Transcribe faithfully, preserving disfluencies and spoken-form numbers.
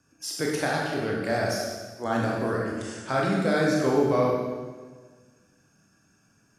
spectacular guests lined up already. How do you guys go about